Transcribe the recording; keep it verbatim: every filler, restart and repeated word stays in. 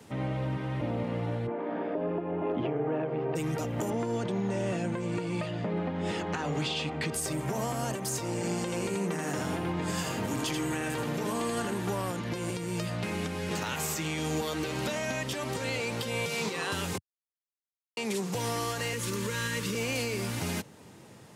You're everything but ordinary. I wish you could see what I'm seeing now. Would you rather wanna want me? I see you on the verge of breaking out. You want is right here.